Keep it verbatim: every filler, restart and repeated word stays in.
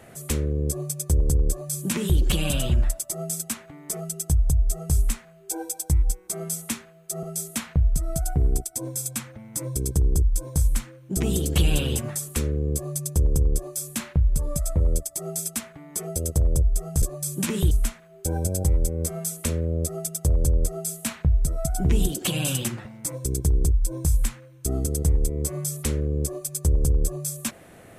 Beat Game. Beat Game. Beat. Beat Game.